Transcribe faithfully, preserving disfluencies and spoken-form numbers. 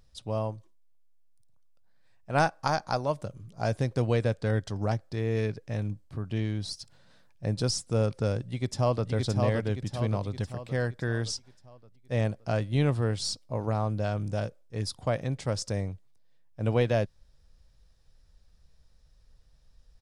as well. And I, I, I love them. I think the way that they're directed and produced, and just the, the you could tell that there's a narrative between all the different characters and a universe around them that is quite interesting. And the way that